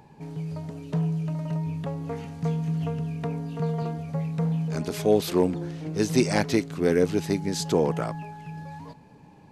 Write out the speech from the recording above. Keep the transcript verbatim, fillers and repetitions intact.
And the fourth room is the attic where everything is stored up.